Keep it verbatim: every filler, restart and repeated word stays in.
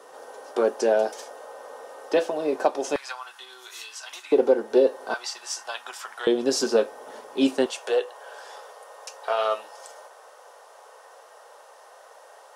But uh, definitely a couple things I want to do is I need to get a better bit. Obviously this is not good for engraving. This is a eighth inch bit. Um,